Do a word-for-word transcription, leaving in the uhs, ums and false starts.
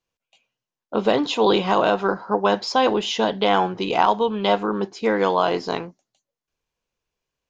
Eventually, however, her website was shut down, the album never materializing.